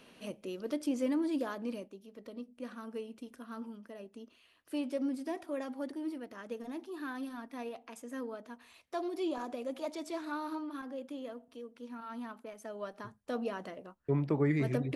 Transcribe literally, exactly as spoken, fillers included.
रहते, मतलब चीजें ना मुझे याद नहीं रहती कि पता नहीं कहाँ गई थी, कहाँ घूम कर आई थी। फिर जब मुझे ना थोड़ा बहुत कोई मुझे बता देगा ना कि हाँ यहाँ था, या ऐसा ऐसा हुआ था, तब मुझे याद आएगा कि अच्छा अच्छा हाँ हम वहाँ गए थे, या ओके ओके हाँ यहाँ पे ऐसा हुआ था, तब याद आएगा। तुम तो कोई भी हिल मतलब